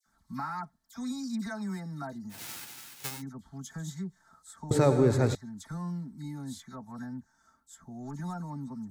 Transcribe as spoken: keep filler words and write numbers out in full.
막둥이 입양이 웬 말이냐. 경기도 부천시 소사구에 사시는 정미연 씨가 보낸 소중한 원고입니다.